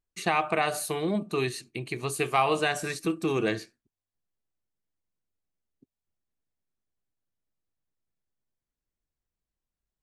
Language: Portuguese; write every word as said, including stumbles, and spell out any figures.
Puxar para assuntos em que você vai usar essas estruturas.